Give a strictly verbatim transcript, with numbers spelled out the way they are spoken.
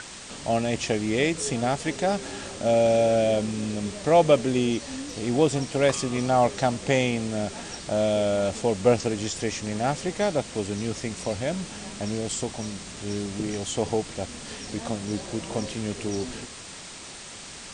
on H I V AIDS in Africa. Um, probably he was interested in our campaign uh, for birth registration in Africa. That was a new thing for him, and we also con we also hope that we, con we could continue to